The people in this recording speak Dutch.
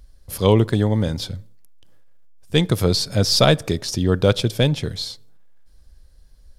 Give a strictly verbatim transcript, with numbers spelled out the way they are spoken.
Vrolijke jonge mensen. Think of us as sidekicks to your Dutch adventures.